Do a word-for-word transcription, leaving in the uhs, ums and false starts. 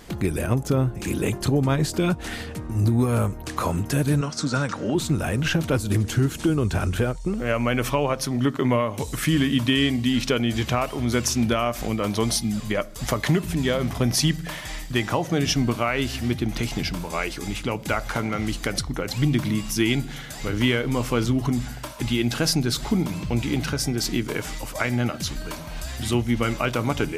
gelernter Elektromeister. Nur kommt er denn noch zu seiner großen Leidenschaft, also dem Tüfteln und Handwerken? Ja, meine Frau hat zum Glück immer viele Ideen, die ich dann in die Tat umsetzen darf. Und ansonsten, wir verknüpfen ja im Prinzip den kaufmännischen Bereich mit dem technischen Bereich. Und ich glaube, da kann man mich ganz gut als Bindeglied sehen, weil wir ja immer versuchen, die Interessen des Kunden und die Interessen des E W F auf einen Nenner zu bringen. So wie beim alter Mathelehrer.